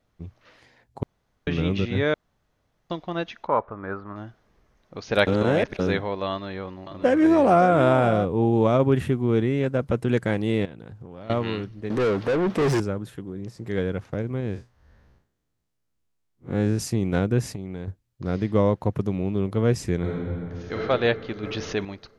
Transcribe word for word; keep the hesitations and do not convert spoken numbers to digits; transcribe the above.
Hoje em Nanda, né? dia estão com o de Copa mesmo, né? Ou será que estão É, esses aí rolando e eu não, não deve vejo? rolar. ah, O álbum de figurinha da Patrulha Canina. O álbum, Uhum. entendeu? Deve ter esses álbuns de figurinha assim que a galera faz, mas, mas assim, nada assim, né? Nada igual a Copa do Mundo nunca vai ser, né? Eu falei aquilo de ser muito